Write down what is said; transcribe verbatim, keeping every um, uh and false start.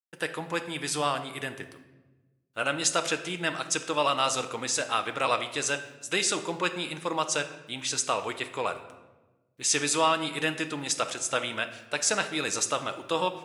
kompletní vizuální identitu. Rada města před týdnem akceptovala názor komise a vybrala vítěze. Zde jsou kompletní informace, jímž se stal Vojtěch Koller. Když si vizuální identitu města představíme, tak se na chvíli zastavme u toho,